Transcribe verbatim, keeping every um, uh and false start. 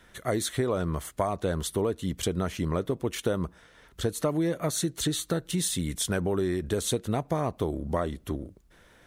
Aeschylem v pátém století před naším letopočtem představuje asi tři sta tisíc neboli deset na pátou bajtů.